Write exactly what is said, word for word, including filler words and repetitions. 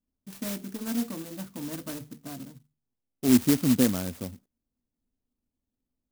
¿Tú qué me recomiendas comer para esta tarde? Uy, sí es un tema eso.